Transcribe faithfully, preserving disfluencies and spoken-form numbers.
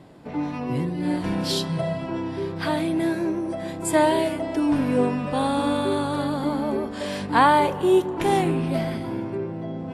原来是还能再度拥抱，爱一个人